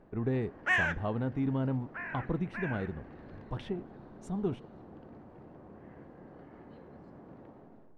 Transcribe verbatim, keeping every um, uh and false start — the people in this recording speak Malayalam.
അവരുടെ സംഭാവന തീരുമാനം അപ്രതീക്ഷിതമായിരുന്നു, പക്ഷേ സന്തോഷം.